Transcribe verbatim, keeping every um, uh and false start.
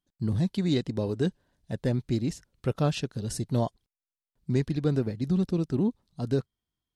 නොහැකි වී ඇති බවද ඇතැම් පිරිස් ප්‍රකාශ කර සිටිනවා. මේ පිළිබඳ වැඩිදුර තොරතුරු අද